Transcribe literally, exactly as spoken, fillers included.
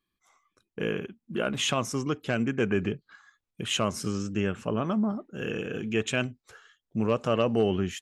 E, yani şanssızlık, kendi de dedi. E, şanssızız diye falan ama e, geçen Murat Araboğlu işte